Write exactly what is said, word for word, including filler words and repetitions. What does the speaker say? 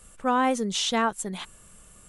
cries and shouts and